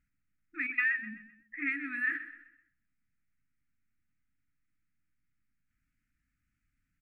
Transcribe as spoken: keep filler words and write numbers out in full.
بجد حلو ده.